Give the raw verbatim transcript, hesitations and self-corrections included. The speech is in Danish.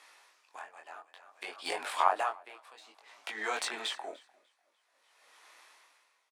hvor han var langt væk hjemmefra, langt væk fra sit dyre teleskop.